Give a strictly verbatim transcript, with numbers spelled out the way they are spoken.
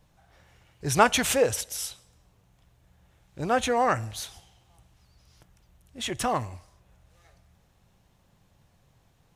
is not your fists, it's not your arms, it's your tongue.